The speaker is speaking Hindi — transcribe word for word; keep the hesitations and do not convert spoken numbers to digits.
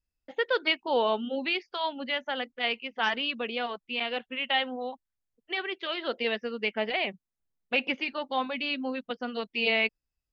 ऐसे तो देखो, मूवीज तो मुझे ऐसा लगता है कि सारी ही बढ़िया होती हैं अगर फ्री टाइम हो। अपनी अपनी चॉइस होती है वैसे तो देखा जाए। भाई किसी को कॉमेडी मूवी पसंद होती है,